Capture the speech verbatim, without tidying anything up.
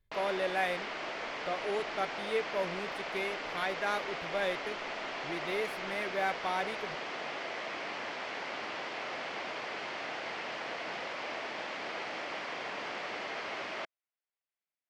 कऽ लेलनि तऽ ओ तटीय पहुँचके फायदा उठबैत विदेशमे व्यापारिक